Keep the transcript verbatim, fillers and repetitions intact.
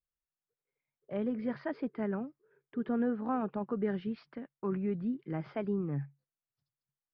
Elle exerça ses talents tout en œuvrant en tant qu'aubergiste au lieu-dit La Saline.